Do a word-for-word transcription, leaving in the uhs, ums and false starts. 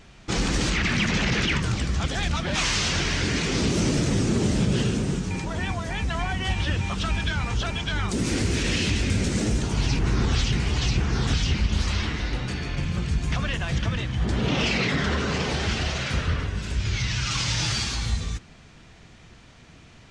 I'm hit, I'm hit! We're hit, we're hitting the right engine! I'm shutting it down, I'm shutting it down! Coming in, Knights, coming in!